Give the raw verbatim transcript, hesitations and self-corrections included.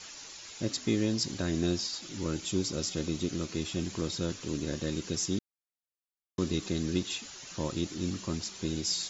Experienced diners will choose a strategic location closer to their delicacy so they can reach for it in conspace.